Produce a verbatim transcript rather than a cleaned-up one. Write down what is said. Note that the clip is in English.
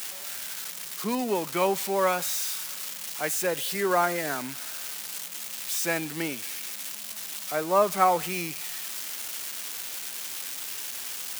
Who will go for us? I said, here I am, send me. I love how he